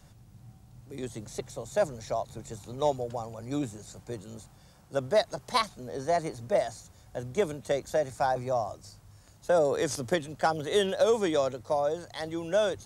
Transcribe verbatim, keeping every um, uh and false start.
we're using six or seven shots, which is the normal one one uses for pigeons, the, be the pattern is at its best at give and take thirty-five yards. So if the pigeon comes in over your decoys and you know it's